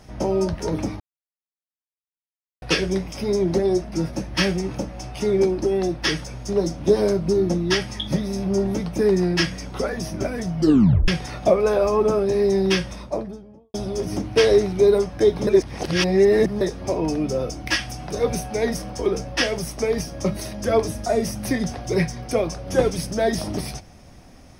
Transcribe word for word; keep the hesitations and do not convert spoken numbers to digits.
Heavy king red this, heavy king red this. He like, yeah, baby, yeah. Jesus movie daddy, Christ like dude. I'm like, hold on, yeah, yeah. I'm just moving with some things, man. I'm thinking this, yeah. Hold up. That was nice, hold up, that was nice. Uh, that was iced tea, man. Talk, that was nice.